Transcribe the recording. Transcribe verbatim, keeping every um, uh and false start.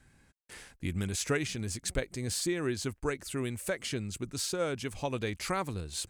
The administration is expecting a series of breakthrough infections with the surge of holiday travellers.